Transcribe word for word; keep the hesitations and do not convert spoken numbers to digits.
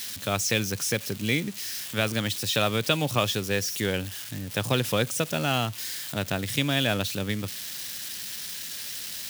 נקרא Sales Accepted Lead, ואז גם יש את השלב היותר מאוחר שזה אס קיו אל. אתה יכול לפרק קצת על, ה, על התהליכים האלה, על השלבים בפ...